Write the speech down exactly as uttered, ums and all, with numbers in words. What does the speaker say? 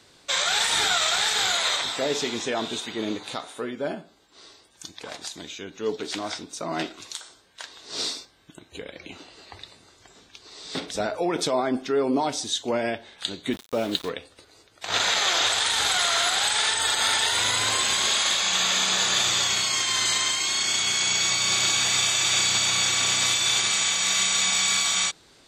Okay, so you can see I'm just beginning to cut through there. Okay, just make sure the drill bit's nice and tight. Okay. So all the time, drill nice and square and a good firm grip.